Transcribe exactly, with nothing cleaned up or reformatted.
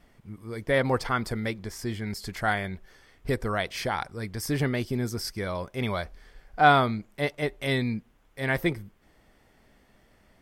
like they have more time to make decisions to try and hit the right shot. Like decision making is a skill anyway. Um, and, and, and I think